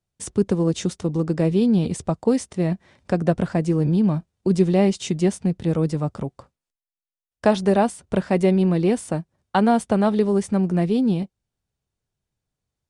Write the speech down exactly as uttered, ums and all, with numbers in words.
Испытывала чувство благоговения и спокойствия, когда проходила мимо, удивляясь чудесной природе вокруг. Каждый раз, проходя мимо леса, она останавливалась на мгновение